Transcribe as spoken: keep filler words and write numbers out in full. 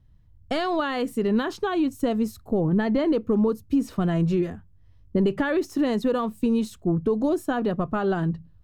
N Y S C, the National Youth Service Corps, na then they promote peace for Nigeria. Then they carry students who don't finish school to go serve their papa land